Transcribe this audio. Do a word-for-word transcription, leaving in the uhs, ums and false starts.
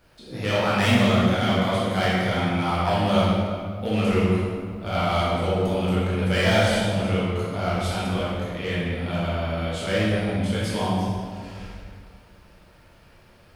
heel aannemelijk. En ook als we kijken naar ander onderzoek, uh, bijvoorbeeld onderzoek in de V S, onderzoek uh, recentelijk in uh, Zweden en Zwitserland.